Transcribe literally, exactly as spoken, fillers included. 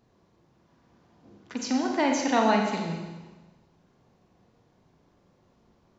Почему ты очаровательный?